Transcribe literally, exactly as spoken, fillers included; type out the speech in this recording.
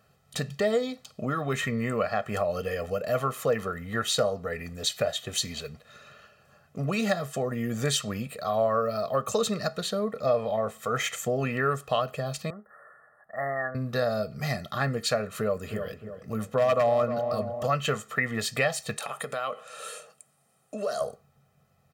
Today, we're wishing you a happy holiday of whatever flavor you're celebrating this festive season. We have for you this week our uh, our closing episode of our first full year of podcasting. And, uh, man, I'm excited for y'all to hear it. We've brought on a bunch of previous guests to talk about, well,